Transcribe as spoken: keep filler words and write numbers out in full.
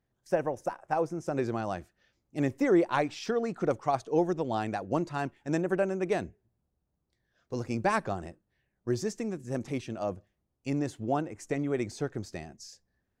several thousand Sundays in my life. And in theory, I surely could have crossed over the line that one time and then never done it again. But looking back on it, resisting the temptation of, in this one extenuating circumstance,